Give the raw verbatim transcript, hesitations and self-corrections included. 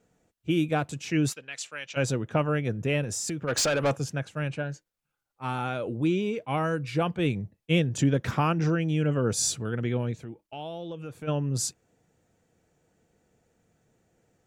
He got to choose the next franchise that we're covering, and Dan is super excited about this next franchise. Uh, we are jumping into the Conjuring universe. We're going to be going through all of the films